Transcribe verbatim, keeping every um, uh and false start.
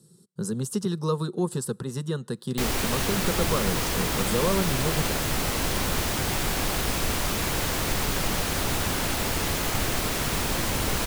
Заместитель главы офиса президента Кирилл Тимошенко добавил, что под завалами могут...